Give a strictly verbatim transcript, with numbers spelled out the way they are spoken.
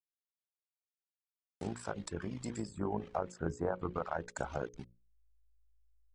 Infanteriedivision als Reserve bereitgehalten.